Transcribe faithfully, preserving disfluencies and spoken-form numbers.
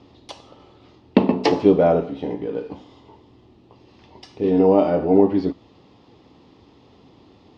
I feel bad if you can't get it. Okay, you know what? I have one more piece of